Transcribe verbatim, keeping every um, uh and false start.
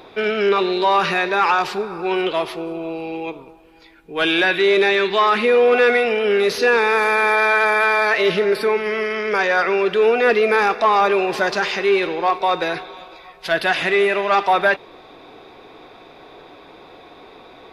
إن الله لعفو غفور. والذين يظاهرون من نسائهم ثم يعودون لما قالوا فتحرير رقبة فتحرير رقبة